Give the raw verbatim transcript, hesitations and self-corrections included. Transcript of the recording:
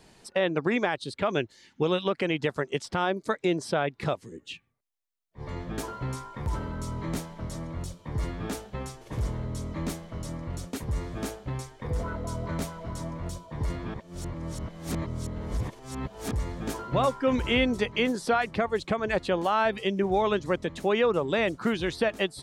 And the rematch is coming. Will it look any different? It's time for Inside Coverage. Welcome into Inside Coverage, coming at you live in New Orleans with the Toyota Land Cruiser set at